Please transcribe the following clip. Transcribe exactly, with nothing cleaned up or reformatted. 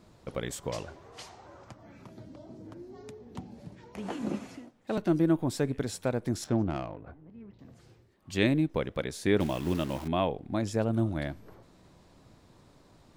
para a escola. Ela também não consegue prestar atenção na aula. Jenny pode parecer uma aluna normal, mas ela não é.